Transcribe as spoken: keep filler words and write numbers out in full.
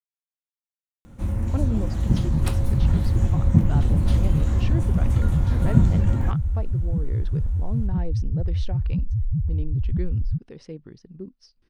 One of the most conspicuous of the chiefs who fought in the Battle of Miami assured the Riders that the red men did not fight the warriors with long knives and leather stockings, meaning the dragoons with their sabers and boots.